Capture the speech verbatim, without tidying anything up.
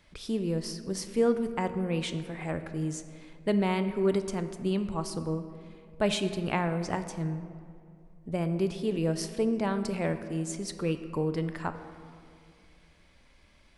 Helios was filled with admiration for Heracles, the man who would attempt the impossible by shooting arrows at him. Then did Helios fling down to Heracles his great golden cup.